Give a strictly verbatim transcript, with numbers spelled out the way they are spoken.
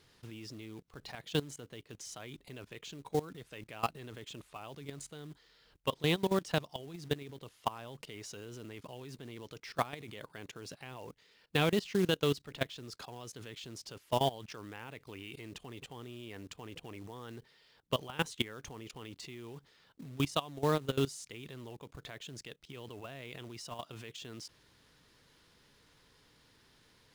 these new protections that they could cite in eviction court if they got an eviction filed against them. But landlords have always been able to file cases, and they've always been able to try to get renters out. Now, it is true that those protections caused evictions to fall dramatically in twenty twenty and twenty twenty-one. But last year, twenty twenty-two, we saw more of those state and local protections get peeled away, and we saw evictions